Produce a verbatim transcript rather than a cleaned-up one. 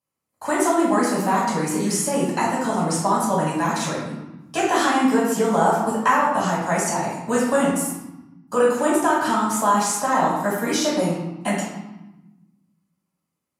Quince only works with factories that use safe, ethical, and responsible manufacturing. Get the high-end goods you'll love without the high price tag with Quince. Go to quince dot com slash style for free shipping and